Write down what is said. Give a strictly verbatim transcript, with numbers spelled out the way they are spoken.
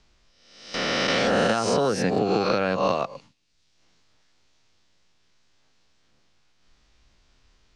いや、そうですね、高校からやっぱ